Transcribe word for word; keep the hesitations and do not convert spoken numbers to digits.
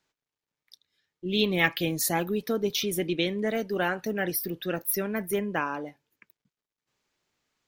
Linea che in seguito decise di vendere durante una ristrutturazione aziendale.